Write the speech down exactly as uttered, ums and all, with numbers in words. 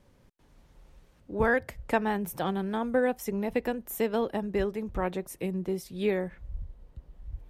Work commenced on a number of significant civil and building projects in this year.